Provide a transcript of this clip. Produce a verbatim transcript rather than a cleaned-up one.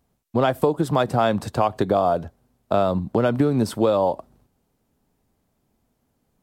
when I focus my time to talk to God, um, when I'm doing this well,